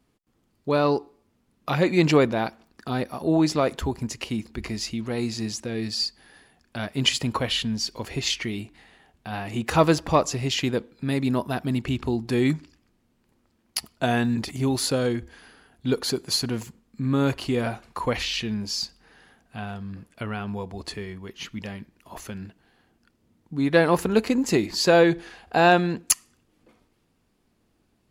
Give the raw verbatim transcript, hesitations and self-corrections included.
Well, I hope you enjoyed that. I always like talking to Keith because he raises those uh, interesting questions of history. Uh, he covers parts of history that maybe not that many people do. And he also looks at the sort of murkier questions um, around World War Two, which we don't often we don't often look into. So um,